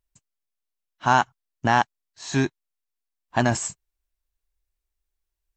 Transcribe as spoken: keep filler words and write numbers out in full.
は、な、す、話す。